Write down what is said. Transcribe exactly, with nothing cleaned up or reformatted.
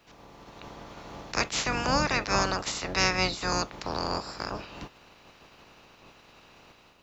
почему ребенок себя ведет плохо